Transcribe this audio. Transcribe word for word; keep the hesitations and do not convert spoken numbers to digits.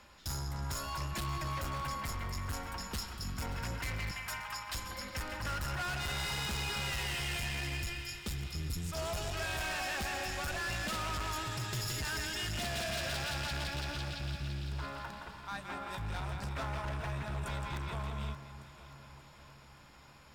I hit the clouds, starlight, and we be gone.